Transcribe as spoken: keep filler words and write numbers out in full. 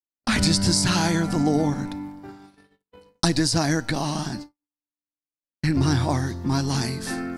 I just desire the Lord. I desire God in my heart, my life.